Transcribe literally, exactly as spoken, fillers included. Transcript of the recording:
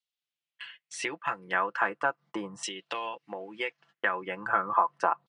小朋友睇得電視多冇益又影響學習